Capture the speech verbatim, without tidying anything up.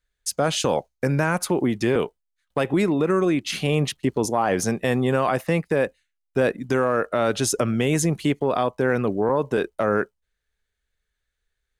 special. And that's what we do. Like, we literally change people's lives. And, and you know, I think that that there are uh, just amazing people out there in the world that are